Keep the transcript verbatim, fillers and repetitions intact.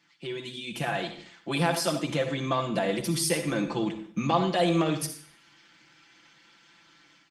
here in the U K, we have something every Monday, a little segment called Monday Motor.